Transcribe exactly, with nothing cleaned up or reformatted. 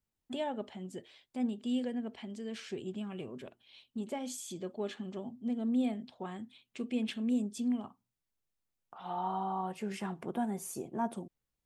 第二个盆子，但你第一个那个盆子的水一定要留着。你在洗的过程中，那个面团就变成面筋了。哦，就是这样不断的洗，那总